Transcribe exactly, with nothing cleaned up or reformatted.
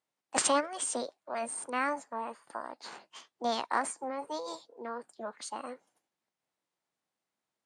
The family seat was Snaresworth Lodge, near Osmothy, North Yorkshire.